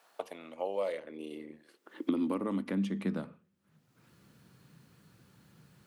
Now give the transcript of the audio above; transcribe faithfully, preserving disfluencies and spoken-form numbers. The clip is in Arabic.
ان هو يعني من بره ما كانش كده.